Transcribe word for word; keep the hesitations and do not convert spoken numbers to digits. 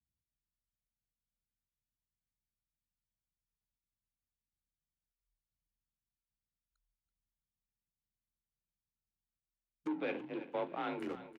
Super, el pop anglo.